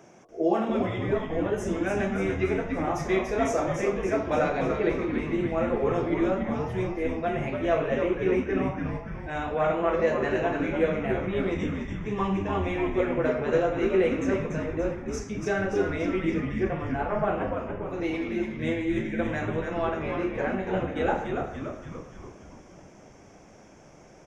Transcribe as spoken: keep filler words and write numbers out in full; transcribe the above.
ඕනම වීඩියෝ කොහොමද සිංහල ලැන්ග්වේජ් එකට ට්‍රාන්ස්ලේට් කරලා සබ්ටයිටල් ටිකක් බලා ගන්න කියලා. ඒක ඉතින් වලට ඕන වීඩියෝ එකක් මොහොතින් තේරුම් ගන්න හැකියාව ලැබෙයි කියලා හිතනවා. වාරම්වාර දෙයක් දැනගන්න වීඩියෝ එකක් නැරඹීමේදී ඉතින් මම හිතනවා මේ වීඩියෝ එක ගොඩක් වැදගත් දෙයක් කියලා. ඒ නිසා වීඩියෝ ස්කිප් ගන්න නැතුව මේ වීඩියෝ එක දිගටම නරඹන්න. මොකද මේ වීඩියෝ මේ වීඩියෝ දිගටම නරඹනකොට ඔයාලා මේ දේ කරන්න කියලා කියලා